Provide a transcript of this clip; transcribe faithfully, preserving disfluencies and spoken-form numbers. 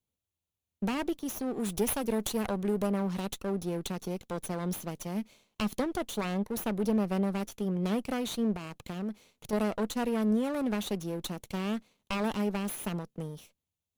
Bábiky sú už desaťročia obľúbenou hračkou dievčatiek po celom svete a v tomto článku sa budeme venovať tým najkrajším bábkam, ktoré očaria nielen vaše dievčatká, ale aj vás samotných.